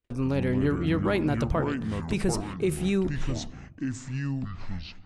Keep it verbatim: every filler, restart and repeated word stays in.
than later, and you're you're right in that department, because if you if you